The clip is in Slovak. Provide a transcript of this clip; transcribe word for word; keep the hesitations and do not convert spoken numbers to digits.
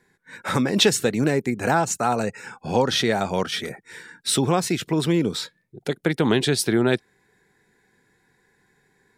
Manchester United hrá stále horšie a horšie. Súhlasíš plus mínus? Tak pri tom Manchester United